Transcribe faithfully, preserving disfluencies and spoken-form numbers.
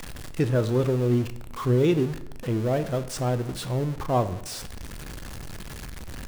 It has literally created a right outside of its own province.